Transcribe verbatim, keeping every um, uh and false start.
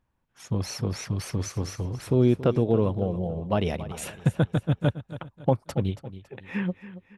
そうそうそうそうそうそう。そういったところはもう、もうバリあります。本当に。